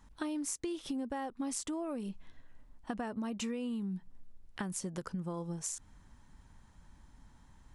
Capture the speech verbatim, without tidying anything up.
I am speaking about my story, about my dream, answered the convolvulus.